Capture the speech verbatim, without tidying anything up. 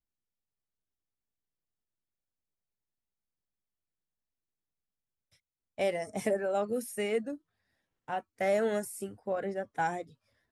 Era, era logo cedo até umas cinco horas da tarde.